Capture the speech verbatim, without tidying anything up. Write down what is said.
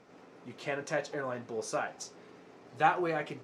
You can't attach airline both sides. That way I can